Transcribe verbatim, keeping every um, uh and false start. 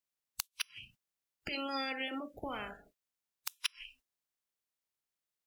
Pi ngoro remo kwar.